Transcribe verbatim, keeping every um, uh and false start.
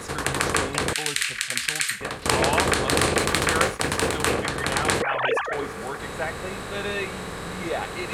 bullet's potential to get raw on the Ferris is still figuring out how his toys work exactly, but uh, yeah, it